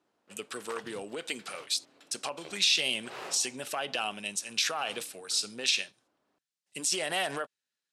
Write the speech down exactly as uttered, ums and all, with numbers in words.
of the proverbial whipping post to publicly shame, signify dominance, and try to force submission. In C N N,